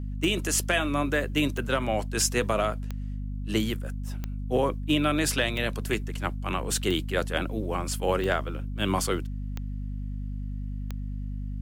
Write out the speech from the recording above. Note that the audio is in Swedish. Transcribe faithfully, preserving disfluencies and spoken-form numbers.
Det är inte spännande, det är inte dramatiskt, det är bara livet. Och innan ni slänger er på Twitterknapparna och skriker att jag är en oansvarig jävel med en massa ut